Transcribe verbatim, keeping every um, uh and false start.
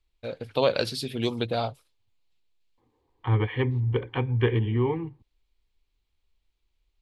الطبق الأساسي في اليوم بتاعك. أنا بحب أبدأ اليوم